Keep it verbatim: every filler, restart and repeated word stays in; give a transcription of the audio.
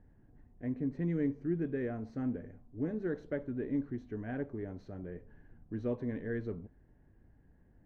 and continuing through the day on Sunday. Winds are expected to increase dramatically on Sunday, resulting in areas of